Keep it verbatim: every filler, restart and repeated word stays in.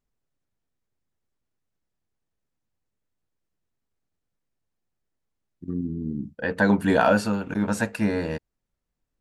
Mm, Está complicado eso. Lo que pasa es que